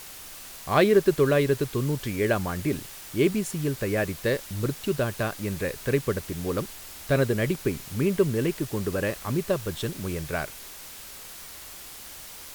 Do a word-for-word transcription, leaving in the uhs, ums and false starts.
ஆயிரத்து தொள்ளாயிரத்து தொண்ணூற்று ஏழாம் ஆண்டில் ஏபிசிஎல் தயாரித்த மிருத்யுதாட்டா என்ற திரைப்படத்தின் மூலம் தனது நடிப்பை மீண்டும் நிலைக்குக் கொண்டு வர அமிதாப் பச்சன் முயன்றார்.